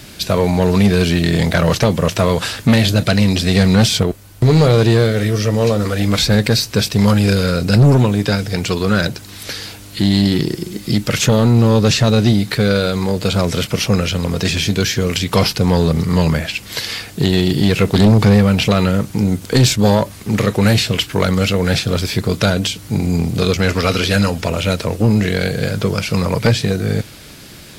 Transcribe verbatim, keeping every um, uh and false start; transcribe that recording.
estàveu molt unides i encara ho esteu, però estàveu més dependents, diguem-ne. A mi m'agradaria agrair-vos molt a Anna Maria i Mercè aquest testimoni de, de normalitat que ens heu donat, i, i per això no deixar de dir que moltes altres persones en la mateixa situació els hi costa molt, molt més. I, i recollint el que deia abans l'Anna, és bo reconèixer els problemes, reconèixer les dificultats. De dos mesos vosaltres ja n'heu palesat alguns, ja, ja tu vas fer una alopècia,